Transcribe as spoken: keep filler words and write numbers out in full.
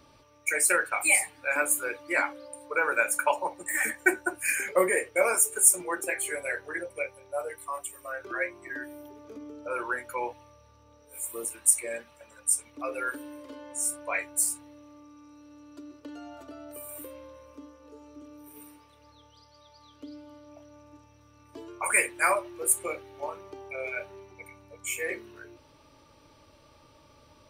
Triceratops. Yeah. That has the, yeah, whatever that's called. Okay, now let's put some more texture in there. We're going to put another contour line right here. Another wrinkle. This lizard skin. And then some other spikes. Okay, now let's put one uh, like a shape.